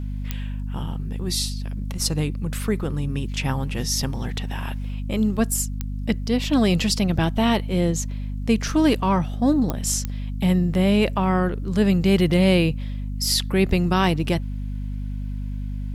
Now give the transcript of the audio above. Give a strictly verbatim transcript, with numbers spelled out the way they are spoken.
Um, it was so they would frequently meet challenges similar to that. And what's additionally interesting about that is they truly are homeless, and they are living day to day, scraping by to get